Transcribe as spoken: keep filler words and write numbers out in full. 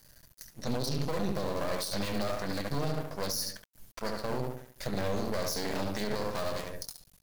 The most important Bill of Rights are named after Nikola Grisko, Camille Wesley, and Theodore Halliday.